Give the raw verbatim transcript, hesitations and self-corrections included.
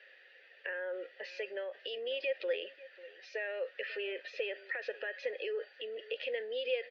um, a signal immediately. So if we say press a button, it, it can immediately